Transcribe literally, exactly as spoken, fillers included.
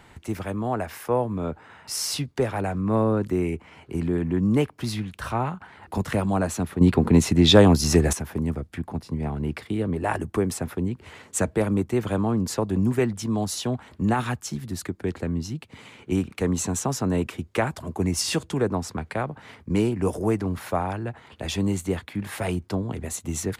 C'était vraiment la forme super à la mode et, et le, le nec plus ultra, contrairement à la symphonie qu'on connaissait déjà, et on se disait la symphonie, on va plus continuer à en écrire, mais là, le poème symphonique, ça permettait vraiment une sorte de nouvelle dimension narrative de ce que peut être la musique. Et Camille Saint-Saëns en a écrit quatre, on connaît surtout la danse macabre, mais le Rouet d'Omphale, la Jeunesse d'Hercule, Phaéton, et bien c'est des œuvres